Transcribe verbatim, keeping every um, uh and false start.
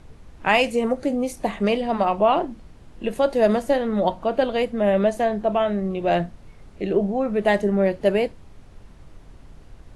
عادي ممكن نستحملها مع بعض لفترة مثلا مؤقتة، لغاية ما مثلا طبعا يبقى الأجور بتاعت المرتبات